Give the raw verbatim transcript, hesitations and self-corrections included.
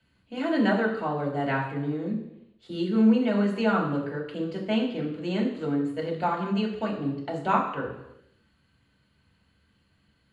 He had another caller that afternoon. He whom we know as the onlooker came to thank him for the influence that had got him the appointment as doctor.